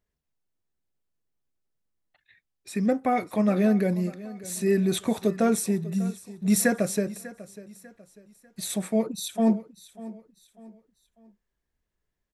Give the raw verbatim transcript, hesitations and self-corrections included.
C'est même pas qu'on n'a rien gagné. C'est le score total, c'est dix dix-sept à sept. Ils se font, ils se font,